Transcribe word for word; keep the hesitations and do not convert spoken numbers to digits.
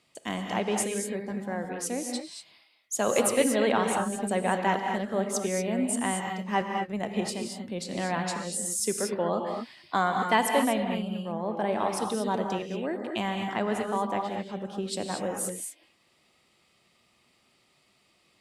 and I basically recruit them for our research. So it's been really awesome because I've got that clinical experience, and having that patient-patient interaction is super cool. Um, that's been my main role, but I also do a lot of data work, and I was involved actually in a publication that was